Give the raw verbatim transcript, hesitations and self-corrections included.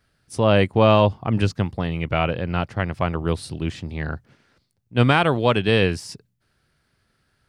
It's like, well, I'm just complaining about it and not trying to find a real solution here. No matter what it is,